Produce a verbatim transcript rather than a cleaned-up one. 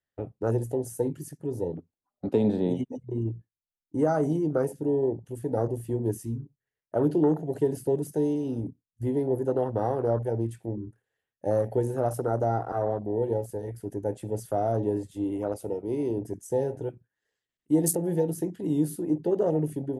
mas eles estão sempre se cruzando. Entendi. E, e aí, mais pro, pro final do filme, assim, é muito louco porque eles todos têm, vivem uma vida normal, né? Obviamente com é, coisas relacionadas a- ao amor e ao sexo, tentativas falhas de relacionamentos, etcétera. E eles estão vivendo sempre isso, e toda hora no filme